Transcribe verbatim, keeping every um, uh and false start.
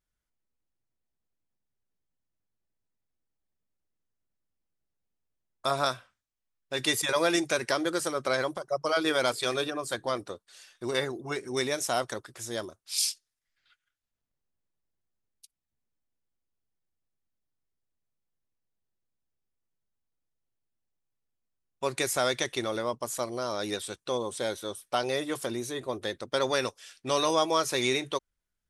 Ajá. El que hicieron el intercambio que se lo trajeron para acá por la liberación de yo no sé cuánto. Wi- Wi- William Saab, creo que, que se llama. Porque sabe que aquí no le va a pasar nada y eso es todo. O sea, eso están ellos felices y contentos. Pero bueno, no nos vamos a seguir intoxicando.